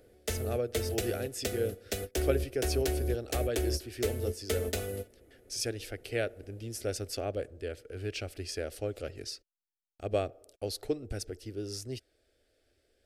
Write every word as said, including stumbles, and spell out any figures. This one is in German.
Arbeit ist, wo die einzige Qualifikation für deren Arbeit ist, wie viel Umsatz sie selber machen. Es ist ja nicht verkehrt, mit einem Dienstleister zu arbeiten, der wirtschaftlich sehr erfolgreich ist. Aber aus Kundenperspektive ist es nicht